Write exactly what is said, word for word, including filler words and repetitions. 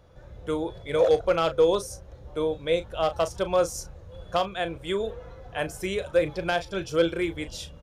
to, you know, open our doors to make our customers come and view and see the international jewelry which